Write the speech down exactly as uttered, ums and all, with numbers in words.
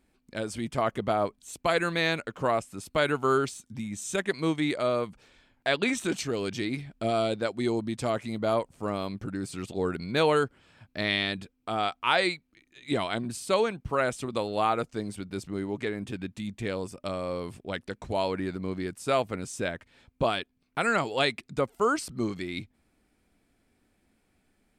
as we talk about Spider-Man Across the Spider-Verse, the second movie of at least a trilogy uh, that we will be talking about from producers Lord and Miller. And uh, I, you know, I'm so impressed with a lot of things with this movie. We'll get into the details of, like, the quality of the movie itself in a sec. But, I don't know, like, the first movie,